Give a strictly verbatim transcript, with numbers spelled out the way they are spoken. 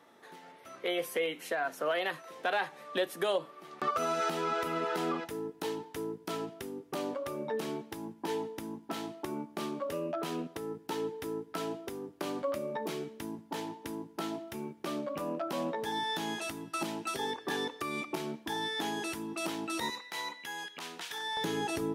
eh safe siya. So ayun na, tara, let's go.